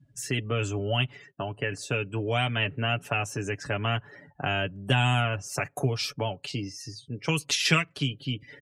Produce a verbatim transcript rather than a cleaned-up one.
ses besoins. Donc, elle se doit maintenant de faire ses excréments euh, dans sa couche. Bon, qui, c'est une chose qui choque, qui, qui